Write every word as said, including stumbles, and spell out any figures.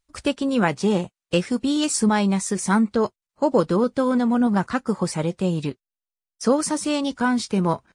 的には ジェイエフビーエスさん とほぼ同等のものが確保されている。操作性に関しても